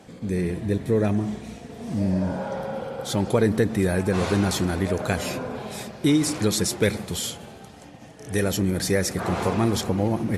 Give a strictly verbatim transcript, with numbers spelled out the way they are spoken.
de, del programa mmm, son cuarenta entidades del orden nacional y local, y los expertos de las universidades que conforman los, como